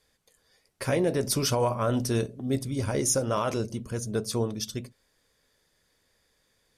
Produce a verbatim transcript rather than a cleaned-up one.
Keiner der Zuschauer ahnte, mit wie heißer Nadel die Präsentation gestrickt